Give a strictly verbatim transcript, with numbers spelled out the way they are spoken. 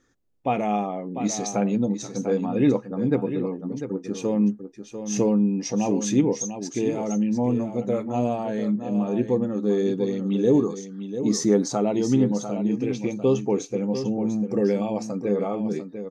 Para, para, y se están yendo mucha gente de Madrid, lógicamente, porque los, los precios son, son, son abusivos. Son abusivos. Es que ahora mismo no encuentras nada en, en Madrid por menos de, de mil euros. Y si el salario mínimo está en mil trescientos, pues tenemos un problema bastante grave.